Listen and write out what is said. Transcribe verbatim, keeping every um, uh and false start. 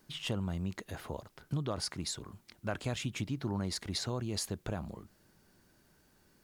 cel mai mic efort. Nu doar scrisul, dar chiar și cititul unei scrisori este prea mult.